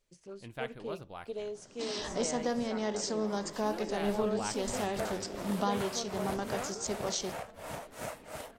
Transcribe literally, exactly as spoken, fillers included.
In fact, it was a black cat. ეს ადამიანი არის რომელმაც გააკეთა რევოლუცია საერთოდ ბალეტში და მამაკაცის ცეკვაში.